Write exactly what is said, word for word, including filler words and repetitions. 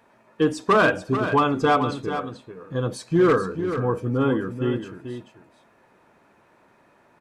It spreads through the planet's atmosphere and obscures its more familiar features.